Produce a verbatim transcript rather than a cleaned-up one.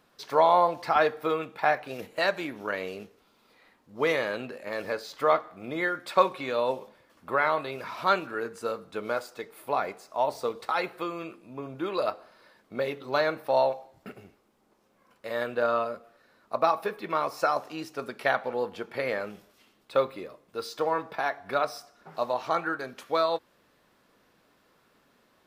Strong typhoon packing heavy rain, wind, and has struck near Tokyo, grounding hundreds of domestic flights. Also, Typhoon Mundula made landfall and uh, about fifty miles southeast of the capital of Japan, Tokyo. The storm packed gusts of one hundred twelve